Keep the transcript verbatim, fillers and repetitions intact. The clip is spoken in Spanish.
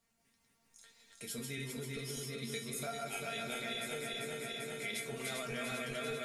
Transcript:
que son directos y te cruzas, que es como una barrera.